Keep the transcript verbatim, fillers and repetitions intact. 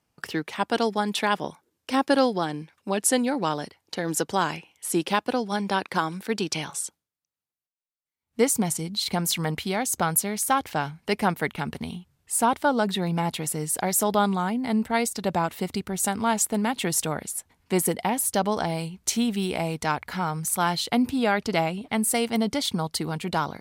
through Capital One Travel. Capital One, what's in your wallet? Terms apply. See Capital One dot com for details. This message comes from N P R sponsor Saatva, the Comfort Company. Saatva luxury mattresses are sold online and priced at about fifty percent less than mattress stores. Visit S-A-A-T-V-A dot com slash N P R today and save an additional two hundred dollars.